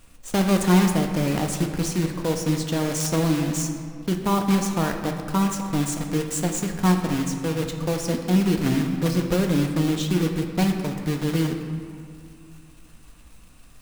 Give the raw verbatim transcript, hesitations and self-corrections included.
Several times that day, as he perceived Coulson's jealous sulliness, he thought in his heart that the consequence of the excessive confidence for which Coulson envied him was a burden from which he would be thankful to be relieved.